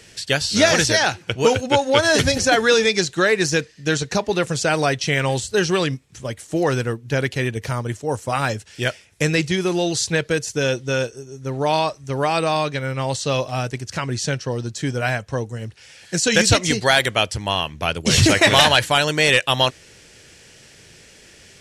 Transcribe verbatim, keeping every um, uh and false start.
Yes, yes, yeah. But, but one of the things that I really think is great is that there's a couple different satellite channels. There's really like four that are dedicated to comedy, four or five. Yep. And they do the little snippets, the the the raw the raw dog, and then also uh, I think it's Comedy Central are the two that I have programmed. And so that's you something to, you brag about to Mom, by the way. It's like, Mom, I finally made it. I'm on.